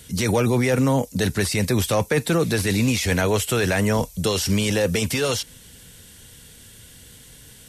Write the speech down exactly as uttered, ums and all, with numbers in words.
llegó al gobierno del presidente Gustavo Petro desde el inicio, en agosto del año dos mil veintidós.